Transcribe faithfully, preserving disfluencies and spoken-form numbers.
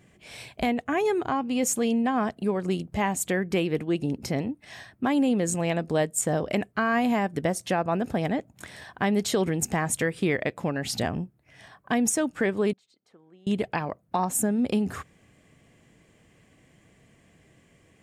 And I am obviously not your lead pastor, David Wigington. My name is Lana Bledsoe, and I have the best job on the planet. I'm the children's pastor here at Cornerstone. I'm so privileged to lead our awesome, incredible